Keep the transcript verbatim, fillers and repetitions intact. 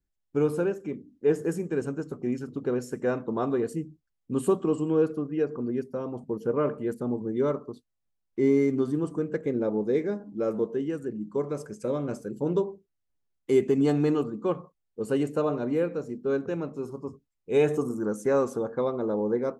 Pero sabes que es, es interesante esto que dices tú, que a veces se quedan tomando y así. Nosotros, uno de estos días, cuando ya estábamos por cerrar, que ya estábamos medio hartos, eh, nos dimos cuenta que en la bodega, las botellas de licor, las que estaban hasta el fondo, eh, tenían menos licor. O sea, ya estaban abiertas y todo el tema. Entonces nosotros, estos desgraciados, se bajaban a la bodega